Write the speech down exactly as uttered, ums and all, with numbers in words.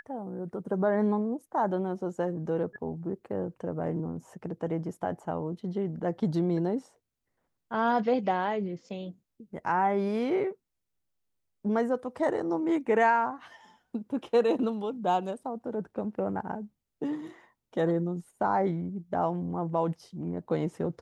Então, eu estou trabalhando no estado, né? Eu sou servidora pública, eu trabalho na Secretaria de Estado de Saúde de, daqui de Minas. Ah, verdade, sim. Aí, mas eu tô querendo migrar, tô querendo mudar nessa altura do campeonato, querendo sair, dar uma voltinha, conhecer outro